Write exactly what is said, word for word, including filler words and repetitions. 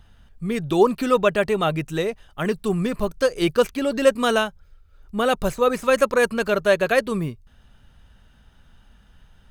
मी दोन किलो बटाटे मागितले आणि तुम्ही फक्त एकच किलो दिलेत मला. मला फसवा बिसवायचा प्रयत्न करताय का काय तुम्ही?